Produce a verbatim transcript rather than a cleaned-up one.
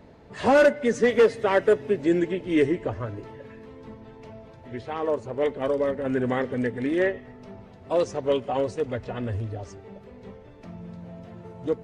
हर किसी के स्टार्टअप की जिंदगी की यही कहानी है। विशाल और सफल कारोबार का निर्माण करने के लिए असफलताओं से बचा नहीं जा सकता।